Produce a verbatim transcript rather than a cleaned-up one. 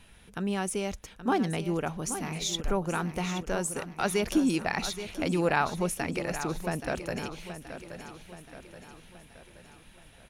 ami azért ami majdnem azért, egy óra hosszás óra program, hosszás tehát az program, azért kihívás az, azért egy óra hosszán keresztül fenntartani.